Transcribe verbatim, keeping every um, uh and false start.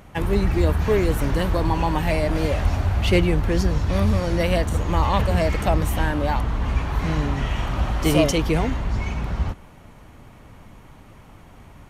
I really be of prison. That's where my mama had me at. She had you in prison? Mm-hmm. They had to, my uncle had to come and sign me out. Mm. Did so, he take you home?